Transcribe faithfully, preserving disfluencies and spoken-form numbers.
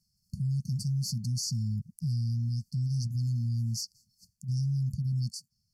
Kawhi continues to do so, um, like through these winning runs, going on pretty much